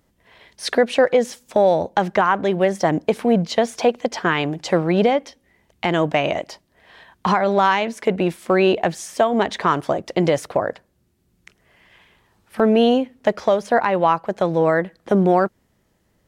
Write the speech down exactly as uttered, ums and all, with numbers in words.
Scripture is full of godly wisdom if we just take the time to read it and obey it. Our lives could be free of so much conflict and discord. For me, the closer I walk with the Lord, the more